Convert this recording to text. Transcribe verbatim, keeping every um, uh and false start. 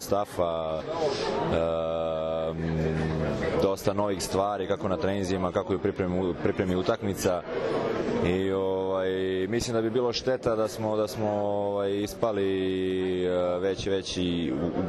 Staff a, a, dosta novih stvari kako na treninzima, kako i u pripremi, pripremi utakmica i ovaj, mislim da bi bilo šteta da smo, da smo ovaj, ispali već, veći u